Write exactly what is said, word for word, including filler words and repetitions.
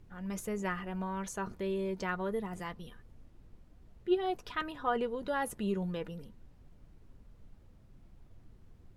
آن مثل زهرمار ساخته جواد رضویان. بیایید کمی هالیوود رو از بیرون ببینیم.